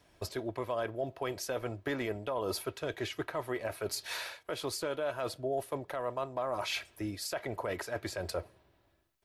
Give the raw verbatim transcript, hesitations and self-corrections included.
It will provide one point seven billion dollars for Turkish recovery efforts. Rachel Sturder has more from Kahramanmaraş, the second quake's epicenter.